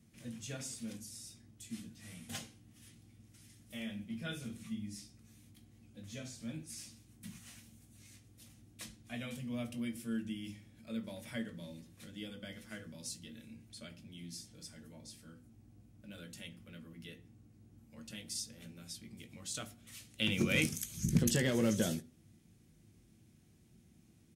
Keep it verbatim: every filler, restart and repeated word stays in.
adjustments to the tank. And because of these adjustments, I don't think we'll have to wait for the other ball of hydro ball or the other bag of hydro balls to get in, so I can use those hydro balls for another tank whenever we get more tanks, and thus we can get more stuff. Anyway, come check out what I've done.